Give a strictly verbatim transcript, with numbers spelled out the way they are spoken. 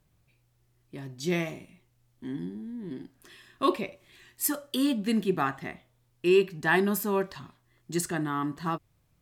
या जय. ओके, सो एक दिन की बात है. एक डायनासोर था जिसका नाम था